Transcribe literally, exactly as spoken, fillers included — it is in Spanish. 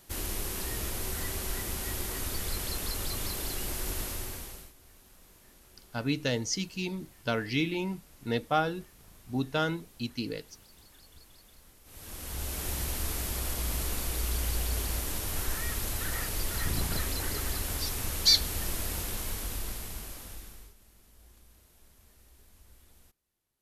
Habita en Sikkim, Darjeeling, Nepal, Bután y Tíbet.